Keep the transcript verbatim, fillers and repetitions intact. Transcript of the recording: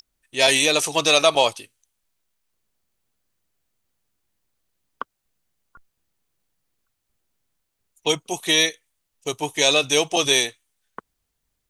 E aí ela foi condenada à morte. Foi porque foi porque ela deu poder.